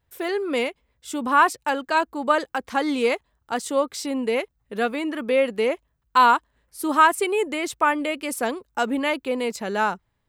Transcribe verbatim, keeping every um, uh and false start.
फिल्ममे सुभाष अलका कुबल अथल्ये, अशोक शिन्दे, रवीन्द्र बेरदे आ सुहासिनी देशपाण्डे के सङ्ग अभिनय कयने छलाह।